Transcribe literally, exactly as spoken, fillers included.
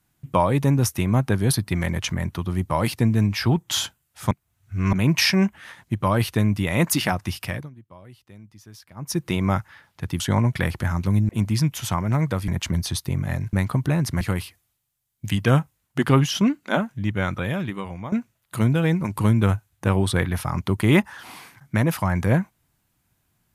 Wie baue ich denn das Thema Diversity Management oder wie baue ich denn den Schutz von Menschen, wie baue ich denn die Einzigartigkeit und wie baue ich denn dieses ganze Thema der Diversität und Gleichbehandlung in, in diesem Zusammenhang das Managementsystem ein? Mein Compliance möchte ich euch wieder begrüßen, ja, liebe Andrea, lieber Roman, Gründerin und Gründer der Rosa Elefant O G. Meine Freunde,